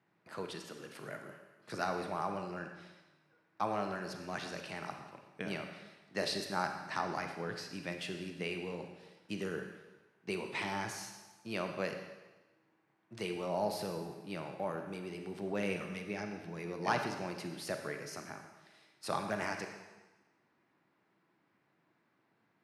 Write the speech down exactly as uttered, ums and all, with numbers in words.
coaches to live forever. Because I always want, I want to learn, I want to learn as much as I can off of them. Yeah. You know, that's just not how life works. Eventually, they will either they will pass, you know, but they will also, you know, or maybe they move away, or maybe I move away. But life is going to separate us somehow. So I'm gonna have to